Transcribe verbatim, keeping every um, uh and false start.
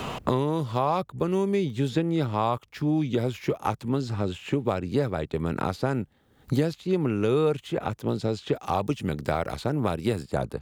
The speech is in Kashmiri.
اۭں ہاکھ بنوو مےٚ یُس زن یہِ ہاکھ چھُ یہِ حظ چھُ اتھ منٛز حظ چھُ واریاہ ویٹمن آسان یہِ حظ چھِ یِم لٲر چھِ اتھ منٛز حظ چھِ آبٕچ مٮ۪قدار آسان واریاہ زیادٕ۔